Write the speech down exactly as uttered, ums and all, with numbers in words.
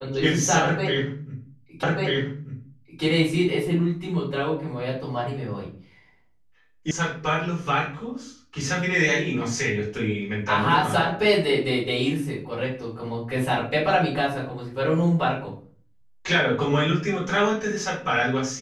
Cuando dices arte, Exacto. ¿qué te Exacto. quiere decir? Es el último trago que me voy a tomar y me voy. Y zarpar los barcos, quizás viene de ahí, no sé, yo estoy inventando Ajá, nomás. zarpe de, de, de irse, correcto. Como que zarpé para mi casa, como si fuera en un barco. Claro, como el último trago antes de zarpar, algo así.